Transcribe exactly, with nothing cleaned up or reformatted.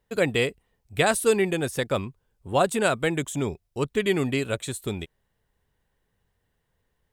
ఎందుకంటే గ్యాస్తో నిండిన సెకమ్ వాచిన అపెండిక్స్ను ఒత్తిడి నుండి రక్షిస్తుంది.